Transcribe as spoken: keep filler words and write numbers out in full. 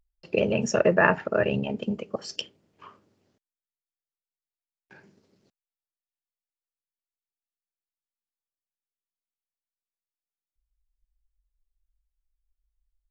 utbildning så överför ingenting till Koski.